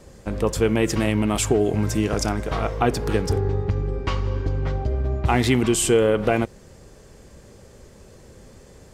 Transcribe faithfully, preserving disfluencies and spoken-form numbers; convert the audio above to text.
Dat we mee te nemen naar school om het hier uiteindelijk uit te printen. Aangezien we dus uh, bijna